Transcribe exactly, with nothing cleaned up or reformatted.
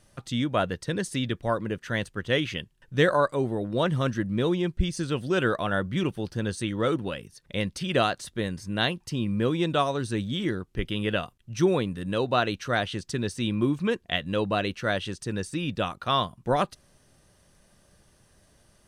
Brought to you by the Tennessee Department of Transportation. There are over one hundred million pieces of litter on our beautiful Tennessee roadways, and T DOT spends nineteen million dollars a year picking it up. Join the Nobody Trashes Tennessee movement at nobody trashes tennessee dot com. Brought